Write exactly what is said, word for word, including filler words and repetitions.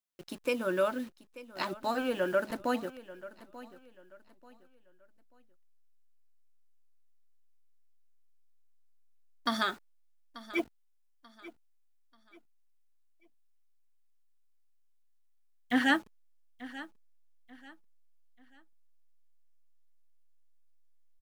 quite el olor al pollo, el olor de pollo. Ajá, ajá, ajá, ajá, ajá, ajá, ajá.